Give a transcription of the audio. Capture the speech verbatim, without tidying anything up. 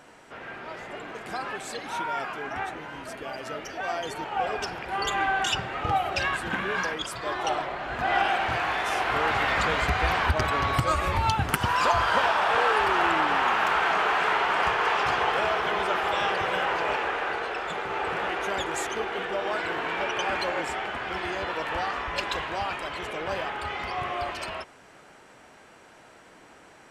The conversation out there between these guys, I realized that Bolden and Curry were friends and roommates, but uh, Curry's going to chase it down, Fargo defending. Well, there was a foul in that one. He tried to scoop and go under, and Fargo was really able to block, make the block on just a layup.